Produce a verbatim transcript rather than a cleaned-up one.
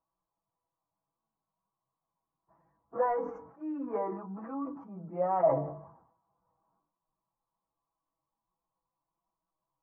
Прости, я люблю тебя.